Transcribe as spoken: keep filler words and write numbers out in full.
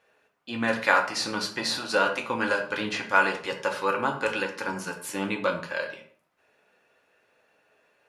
I mercati sono spesso usati come la principale piattaforma per le transazioni bancarie.